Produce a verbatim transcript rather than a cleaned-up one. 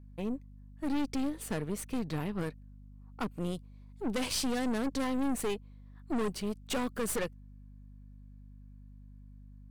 retail service کے driver اپنی وحشیانہ driving سے مجھے چوکس رکھ